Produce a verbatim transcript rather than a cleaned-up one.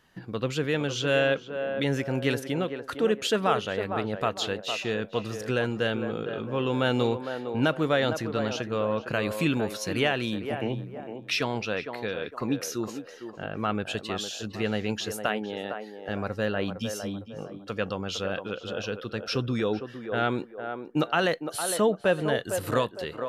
Bo dobrze wiemy, że język angielski, no, który przeważa, jakby nie patrzeć, pod względem wolumenu napływających do naszego kraju filmów, seriali, książek, komiksów. Mamy przecież dwie największe stajnie Marvela i D C. To wiadomo, że, że, że tutaj przodują. No ale są pewne zwroty,